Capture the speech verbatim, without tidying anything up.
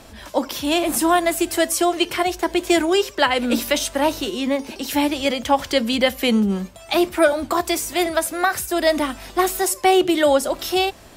Okay, in so einer Situation, wie kann ich da bitte ruhig bleiben? Ich verspreche Ihnen, ich werde Ihre Tochter wiederfinden. April, um Gottes Willen, was machst du denn da? Lass das Baby los, okay?